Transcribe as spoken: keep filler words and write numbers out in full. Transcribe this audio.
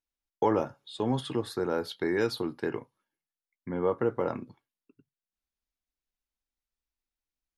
Hola, somos los de la despedida de soltero. Me va preparando.